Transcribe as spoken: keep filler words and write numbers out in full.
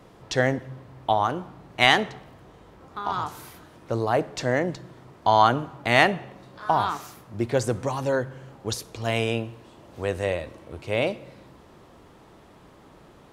turned on and off. off. The light turned on and off. off because the brother was playing with it. Okay?